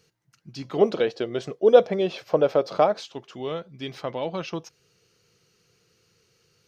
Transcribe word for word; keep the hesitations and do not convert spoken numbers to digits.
Die Grundrechte müssen unabhängig von der Vertragsstruktur den Verbraucherschutz